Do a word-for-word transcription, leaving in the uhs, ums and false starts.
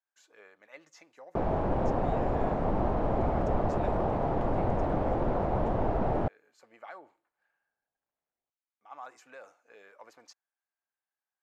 Øh, men alle de ting gjorde vi. Så vi var jo meget, meget isoleret. Og hvis man